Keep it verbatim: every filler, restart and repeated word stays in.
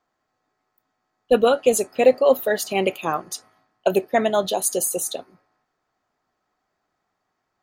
The book is a critical first-hand account of the criminal justice system.